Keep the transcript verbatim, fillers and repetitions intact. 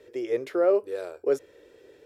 The intro yeah. was